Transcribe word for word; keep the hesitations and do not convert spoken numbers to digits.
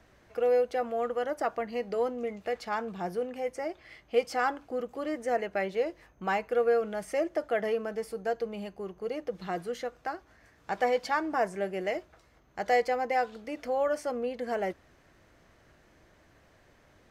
मायक्रोवेव्हच्या मोडवरच आपण हे दोन मिनटं छान भाजून घ्यायचं आहे। हे छान कुरकुरीत झाले पाहिजे। मायक्रोवेव्ह नसेल तर कढईमध्ये सुद्धा तुम्ही हे कुरकुरीत भाजू शकता। आता हे छान भाजलं गेलंय। आता याच्यामध्ये अगदी थोडंसं मीठ घालायचं।